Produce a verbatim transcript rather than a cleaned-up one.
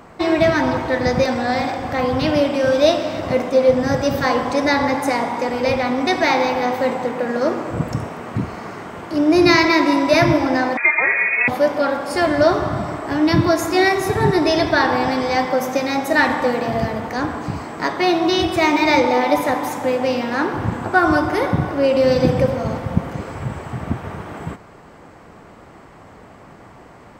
ഇവിടെ വന്നിട്ടുള്ളത് നമ്മൾ കഴിഞ്ഞ വീഡിയോയിൽ എടുത്തിരുന്നു ദി ഫൈറ്റ് എന്ന് പറഞ്ഞ ചാപ്റ്ററിലെ രണ്ട് പാരഗ്രാഫ് എടുത്തിട്ടുള്ളൂ. ഇന്ന് ഞാൻ അതിൻ്റെ മൂന്നാമത്തെ കുറച്ചുള്ളൂ. ഞാൻ ക്വസ്റ്റ്യൻ ആൻസർ ഒന്നും ഇതിൽ പറയണില്ല, ക്വസ്റ്റ്യൻ ആൻസർ അടുത്ത വീഡിയോയിൽ കാണിക്കാം. അപ്പോൾ എൻ്റെ ഈ ചാനൽ എല്ലാവരും സബ്സ്ക്രൈബ് ചെയ്യണം. അപ്പോൾ നമുക്ക് വീഡിയോയിലേക്ക് പോകാം.